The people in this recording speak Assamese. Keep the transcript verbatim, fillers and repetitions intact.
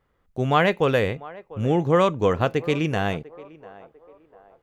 কুমাৰে কলে মোৰ ঘৰত গঢ়া টেকেলি নাই